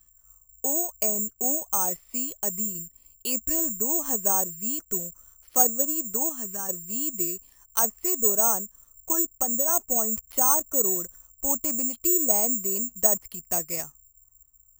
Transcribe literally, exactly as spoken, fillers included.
ਓ ਐਨ O R C ਅਧੀਨ ਅਪ੍ਰੈਲ ਦੋ ਹਜ਼ਾਰ ਵੀਹ ਤੋਂ ਫਰਵਰੀ ਦੋ ਹਜ਼ਾਰ ਵੀਹ ਦੇ ਅਰਸੇ ਦੌਰਾਨ ਕੁੱਲ ਪੰਦਰਾਂ ਪੁਆਇੰਟ ਚਾਰ ਕਰੋੜ ਪੋਰਟੇਬਿਲਿਟੀ ਲੈਣ ਦੇਣ ਦਰਜ ਕੀਤਾ ਗਿਆ।